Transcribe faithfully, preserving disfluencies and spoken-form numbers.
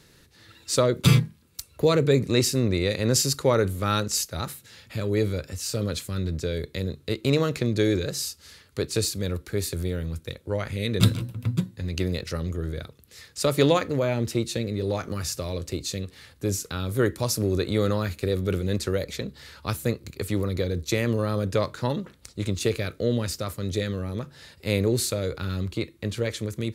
So quite a big lesson there, and this is quite advanced stuff. However, it's so much fun to do, and anyone can do this, but it's just a matter of persevering with that right hand and, and then getting that drum groove out. So if you like the way I'm teaching and you like my style of teaching, there's uh, very possible that you and I could have a bit of an interaction. I think if you want to go to Jamarama dot com, you can check out all my stuff on Jamarama and also um, get interaction with me